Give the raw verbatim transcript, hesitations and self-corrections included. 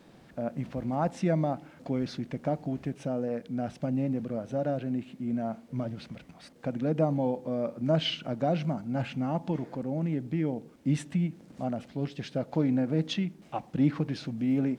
informacijama koje su itekako utjecale na smanjenje broja zaraženih i na manju smrtnost. Kad gledamo naš angažman, naš napor u koroni je bio isti, a nas složite šta koji ne veći, a prihodi su bili